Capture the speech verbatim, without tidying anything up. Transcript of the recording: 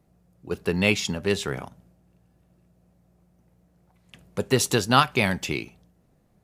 with the nation of Israel. But this does not guarantee